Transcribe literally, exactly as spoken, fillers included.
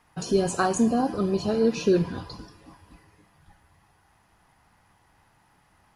Matthias Eisenberg und Michael Schönhardt.